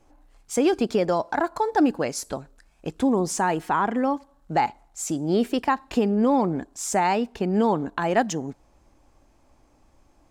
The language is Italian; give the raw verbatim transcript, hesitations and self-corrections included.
Se io ti chiedo raccontami questo e tu non sai farlo, beh, significa che non sei, che non hai raggiunto